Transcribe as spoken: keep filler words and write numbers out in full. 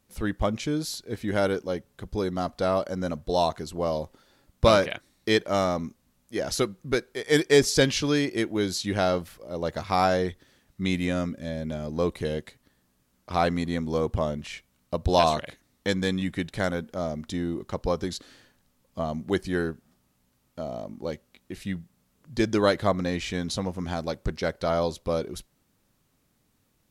three punches if you had it like completely mapped out, and then a block as well. But okay. it, um, yeah. So, but it, it, essentially, it was you have uh, like a high, medium, and a low kick, high, medium, low punch, a block, right. and then you could kind of um, do a couple of things um, with your, um, like if you did the right combination. Some of them had like projectiles, but it was